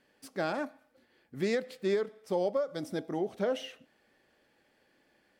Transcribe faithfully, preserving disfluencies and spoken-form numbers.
geben, wird dir zu oben, wenn du es nicht gebraucht hast,